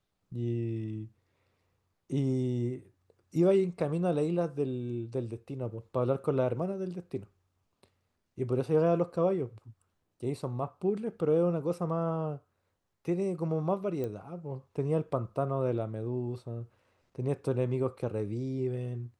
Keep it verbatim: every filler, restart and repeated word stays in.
Y, y iba ahí en camino a las islas del, del destino, pues, para hablar con las hermanas del destino. Y por eso llegan a los caballos, po. Y ahí son más puzzles, pero es una cosa más. Tiene como más variedad, pues. Tenía el pantano de la medusa, tenía estos enemigos que reviven.